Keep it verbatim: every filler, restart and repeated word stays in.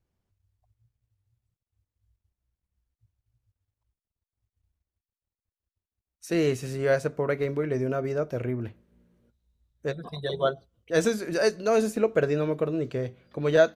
Sí, sí, sí, a ese pobre Game Boy le dio una vida terrible. Ese sí, ya igual. Ese, es- ya- no, ese sí lo perdí, no me acuerdo ni qué. Como ya